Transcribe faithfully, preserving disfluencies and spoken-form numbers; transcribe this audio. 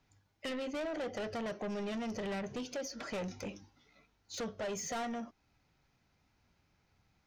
El video retrata la comunión entre el artista y su gente, sus paisanos,